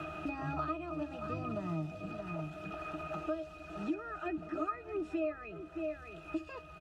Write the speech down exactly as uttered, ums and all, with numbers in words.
No, I don't really do much. But you're a garden fairy. fairy.